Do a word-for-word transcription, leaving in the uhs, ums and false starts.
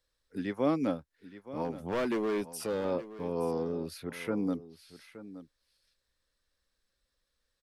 Ливана а, вваливается а, совершенно